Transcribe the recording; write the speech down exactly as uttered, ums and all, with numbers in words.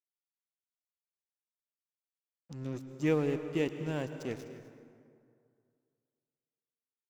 Ну сделай опять настежь.